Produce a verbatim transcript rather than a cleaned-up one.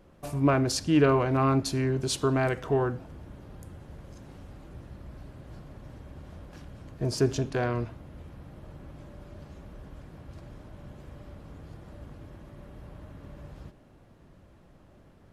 of my mosquito and onto the spermatic cord and cinch it down.